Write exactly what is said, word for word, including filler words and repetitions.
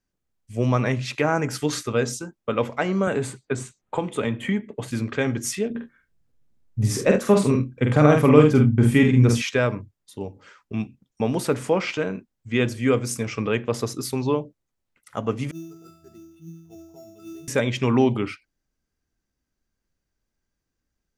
wo man eigentlich gar nichts wusste, weißt du? Weil auf einmal ist, es kommt so ein Typ aus diesem kleinen Bezirk, dieses Etwas, und er kann einfach Leute befehligen, dass sie sterben. So. Und man muss halt vorstellen, wir als Viewer wissen ja schon direkt, was das ist und so, aber wie ist ja eigentlich nur logisch.